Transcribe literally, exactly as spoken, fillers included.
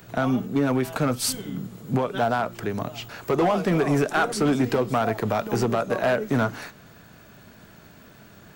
Um, you know, we've kind of worked that out pretty much. But the one thing that he's absolutely dogmatic about is about the air, you know,